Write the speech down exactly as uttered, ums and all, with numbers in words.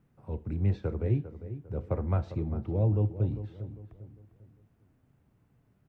el primer servei de farmàcia mutual del país.